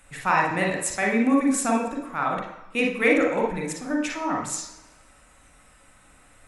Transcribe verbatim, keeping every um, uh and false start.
five minutes by removing some of the crowd gave greater openings for her charms.